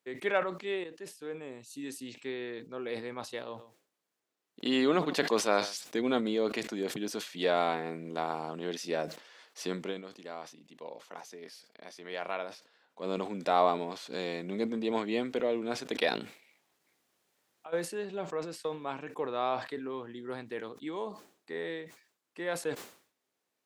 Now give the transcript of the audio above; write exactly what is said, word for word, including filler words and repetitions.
Eh, qué raro que te suene si decís que no lees demasiado. Y uno escucha cosas. Tengo un amigo que estudió filosofía en la universidad. Siempre nos tiraba así, tipo frases así medio raras cuando nos juntábamos. Eh, nunca entendíamos bien, pero algunas se te quedan. A veces las frases son más recordadas que los libros enteros. ¿Y vos qué, qué haces?